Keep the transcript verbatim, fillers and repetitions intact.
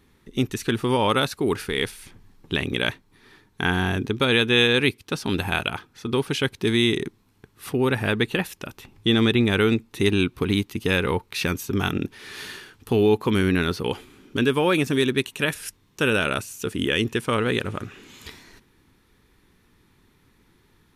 inte skulle få vara skolchef längre. Det började ryktas om det här, så då försökte vi få det här bekräftat genom att ringa runt till politiker och tjänstemän på kommunen och så. Men det var ingen som ville bekräfta det där, Sofia, inte i förväg i alla fall.